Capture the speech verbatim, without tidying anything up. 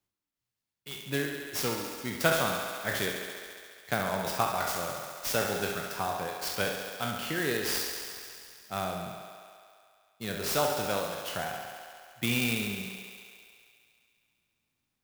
It, there, so we've touched on actually kind of almost hotbox uh, several different topics, but I'm curious, um, you know, the self-development track being